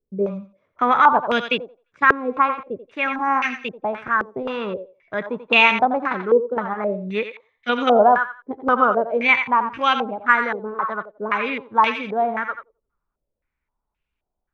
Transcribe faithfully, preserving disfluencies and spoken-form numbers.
เบนเพราะว่าอ้อแบบเออติดใช่ใช่ติดเที่ยวห้างติดไปคาเฟ่เออติดแกมต้องไปถ่ายรูปกันอะไรอย่างงี้เผลอๆแบบเผลอๆแบบไอ้เนี้ยน้ำท่วมอย่างเงี้ยพายเรือมาอาจจะแบบไลฟ์ไลฟ์อยู่ด้วยนะแบบ